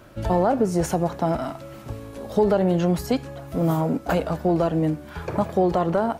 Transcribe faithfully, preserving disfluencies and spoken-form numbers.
Балалар бізде сабақта қолдарымен жұмыс істейді. Мына қолдарымен. Мына қолдарда